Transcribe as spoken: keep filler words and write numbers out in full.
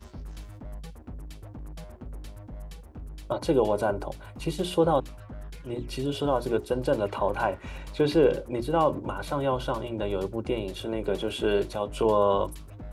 啊，这个我赞同。其实说到你，其实说到这个真正的淘汰，就是你知道马上要上映的有一部电影是那个，就是叫做